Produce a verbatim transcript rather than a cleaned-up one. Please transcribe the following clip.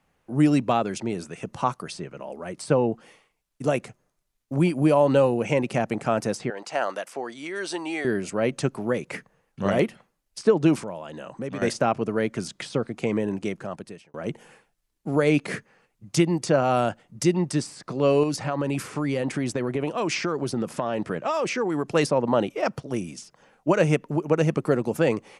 really bothers me is the hypocrisy of it all, right? So, like, we we all know a handicapping contest here in town that for years and years, right, took rake, right? right? Still do for all I know. Maybe right. they stopped with the rake because Circa came in and gave competition, right? Rake didn't uh, didn't disclose how many free entries they were giving. Oh, sure, it was in the fine print. Oh, sure, we replaced all the money. Yeah, please. What a hip, what a hypocritical thing.